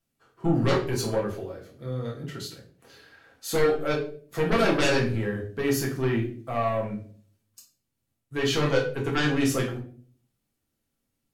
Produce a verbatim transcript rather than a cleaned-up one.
Who wrote It's a Wonderful Life? Uh, interesting. So uh, from what I read in here, basically, um, they show that at the very least, like